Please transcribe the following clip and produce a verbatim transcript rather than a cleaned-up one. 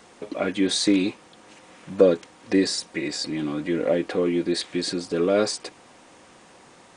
as you see, but this piece, you know, I told you this piece is the last